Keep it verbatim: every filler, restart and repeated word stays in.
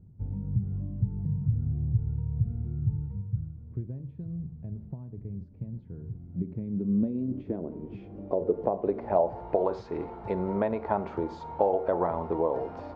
Prevention and fight against cancer became the main challenge of the public health policy in many countries all around the world.